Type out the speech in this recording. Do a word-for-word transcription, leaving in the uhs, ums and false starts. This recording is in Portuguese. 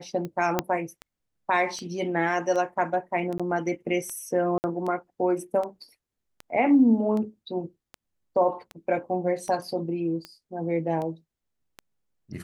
achando que ela não faz parte de nada, ela acaba caindo numa depressão, alguma coisa. Então, é muito tópico para conversar sobre isso, na verdade. E